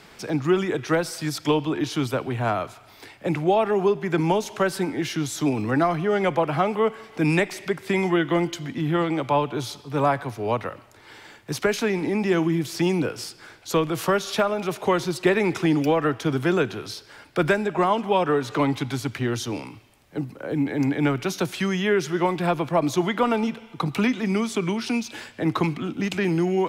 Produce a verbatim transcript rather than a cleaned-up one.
and really address these global issues that we have. And water will be the most pressing issue soon. We're now hearing about hunger. The next big thing we're going to be hearing about is the lack of water. Especially in India, we have seen this. So the first challenge, of course, is getting clean water to the villages. But then the groundwater is going to disappear soon. In, in, in just a few years, we're going to have a problem. So we're going to need completely new solutions and completely new